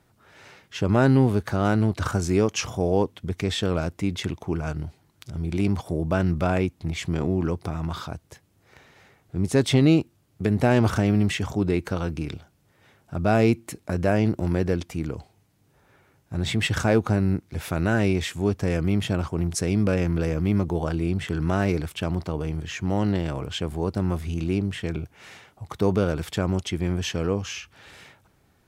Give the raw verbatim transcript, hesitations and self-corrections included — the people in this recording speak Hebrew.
שמענו וקראנו תחזיות שחורות בקשר לעתיד של כולנו. המילים חורבן בית נשמעו לא פעם אחת. ומצד שני, בינתיים החיים נמשכו די כרגיל. הבית עדיין עומד על תילו. אנשים שחיו כאן לפניי ישבו את הימים שאנחנו נמצאים בהם לימים הגורליים של מאי אלף תשע מאות ארבעים ושמונה, או לשבועות המבהילים של אוקטובר אלף תשע מאות שבעים ושלוש.